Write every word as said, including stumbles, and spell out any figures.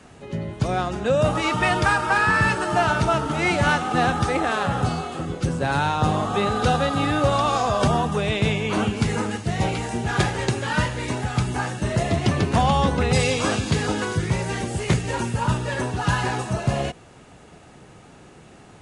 Well, no deep in my mind the love of me I left behind, 'cause I'll be loving you always. Until the day is night and night becomes my day. Always. Until the trees and seas just stop and fly away.